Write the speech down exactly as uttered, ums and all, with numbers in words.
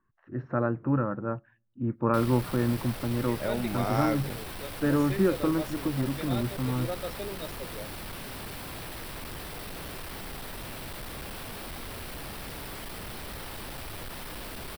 está a la altura, ¿verdad? Y por algo fue mi compañero È un tantos años. mago. Da, da Pero sí, seguito dal actualmente yo massimo considero que me campionato gusta che è más. durata solo una stagione.